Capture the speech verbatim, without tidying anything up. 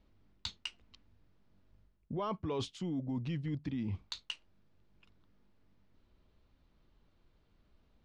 one plus two go give you three.